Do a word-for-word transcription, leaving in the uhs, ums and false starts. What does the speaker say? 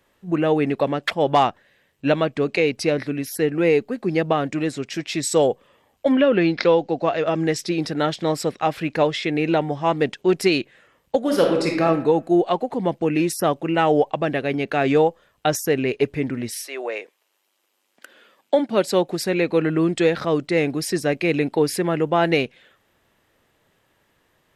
Bulaweni kwamaxhoba lamadokethi adluliselwe kwigunya abantu lezotshutshiso. Umlawuli inhloko kwa Amnesty International South Africa uShenila Mohammed uthi ukuza kuthi kangoku akukho mapolisa kulawo abandakanyekayo asele ephendulisiwe. Umphatho wokhuseleko loluntu eGauteng uSizakele Nkosi Malobane